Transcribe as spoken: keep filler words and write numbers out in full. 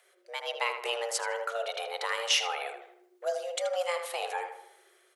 Many back payments are included in it, I assure you. Will you do me that favor?